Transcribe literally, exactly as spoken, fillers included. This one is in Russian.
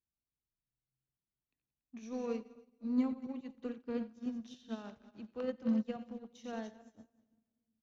Джой, у меня будет только один шаг, и поэтому я, получается.